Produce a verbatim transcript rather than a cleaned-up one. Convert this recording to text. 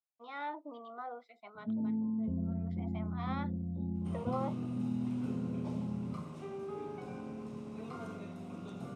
Ya minimal lulus S M A tuh kan, minimal lulus S M A, terus